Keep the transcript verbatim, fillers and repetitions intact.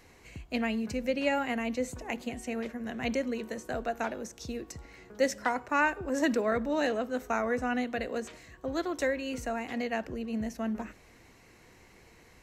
in my YouTube video, and I just, I can't stay away from them. I did leave this though, but thought it was cute. This crock pot was adorable. I love the flowers on it, but it was a little dirty, so I ended up leaving this one behind.